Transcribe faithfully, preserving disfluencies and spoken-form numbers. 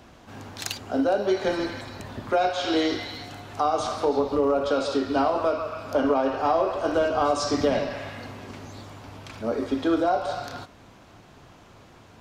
And then we can gradually ask for what Laura just did now, but and write out, and then ask again. Now, if you do that,